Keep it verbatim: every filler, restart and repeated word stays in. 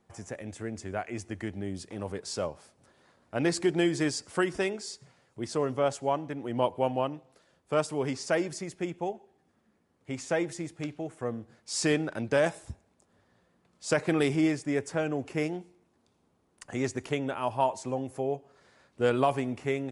to enter into. That is the good news in of itself. And this good news is three things. We saw in verse one, didn't we? Mark one one. First of all, he saves his people. He saves his people from sin and death. Secondly, he is the eternal King. He is the King that our hearts long for, the loving King